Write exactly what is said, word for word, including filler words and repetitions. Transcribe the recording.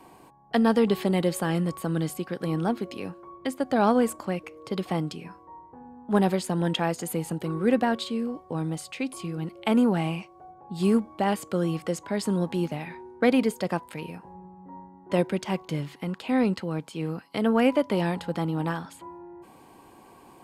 Another definitive sign that someone is secretly in love with you is that they're always quick to defend you. Whenever someone tries to say something rude about you or mistreats you in any way, you best believe this person will be there, ready to stick up for you. They're protective and caring towards you in a way that they aren't with anyone else.